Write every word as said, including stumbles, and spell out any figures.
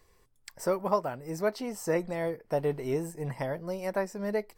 So, hold on. Is what she's saying there that it is inherently anti-Semitic?